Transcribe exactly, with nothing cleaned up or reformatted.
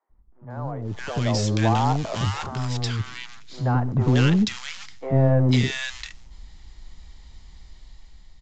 Now I spend a spend lot of time, time not doing, not doing and, and